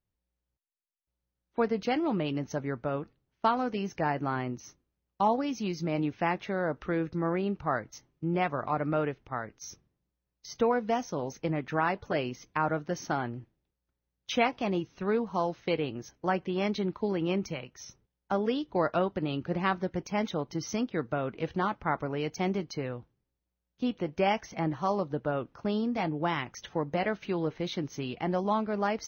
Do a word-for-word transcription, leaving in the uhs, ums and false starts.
For the general maintenance of your boat, follow these guidelines. Always use manufacturer-approved marine parts, never automotive parts. Store vessels in a dry place out of the sun. Check any through-hull fittings, like the engine cooling intakes. A leak or opening could have the potential to sink your boat if not properly attended to. Keep the decks and hull of the boat cleaned and waxed for better fuel efficiency and a longer lifespan.